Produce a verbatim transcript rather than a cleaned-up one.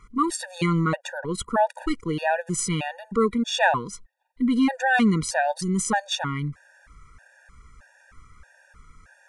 Most of the young mud turtles crawled quickly out of the sand and broken shells and began drying themselves in the sunshine.